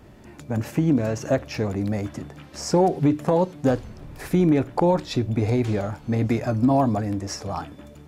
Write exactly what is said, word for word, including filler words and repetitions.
when females actually mated. So we thought that female courtship behavior may be abnormal in this line.